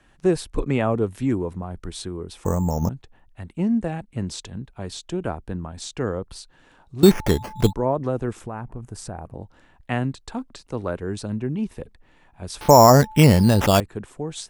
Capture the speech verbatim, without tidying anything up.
This put me out of view of my pursuers for a moment, and in that instant I stood up in my stirrups, lifted the broad leather flap of the saddle, and tucked the letters underneath it, as far in as I could force